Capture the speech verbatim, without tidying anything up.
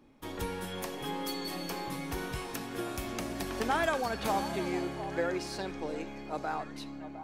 Tonight I want to talk to you very simply about